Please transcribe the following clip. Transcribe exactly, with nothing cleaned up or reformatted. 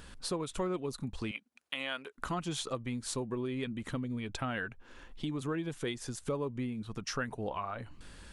So his toilet was complete, and, conscious of being soberly and becomingly attired, he was ready to face his fellow beings with a tranquil eye.